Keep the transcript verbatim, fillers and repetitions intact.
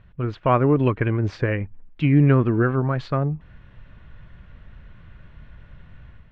But his father would look at him and say, "Do you know the river, my son?"